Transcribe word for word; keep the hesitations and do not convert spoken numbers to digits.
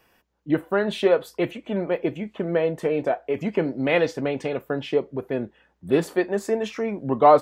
Your friendships, if you can, if you can maintain, to, if you can manage to maintain a friendship within this fitness industry, regardless